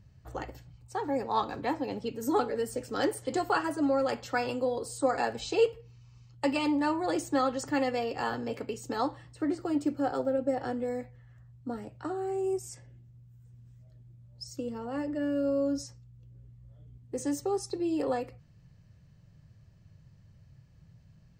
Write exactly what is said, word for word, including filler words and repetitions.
life. It's not very long. I'm definitely gonna keep this longer than six months. The doe foot has a more like triangle sort of shape. Again, no really smell, just kind of a uh, makeup-y smell. So we're just going to put a little bit under my eyes. See how that goes. This is supposed to be like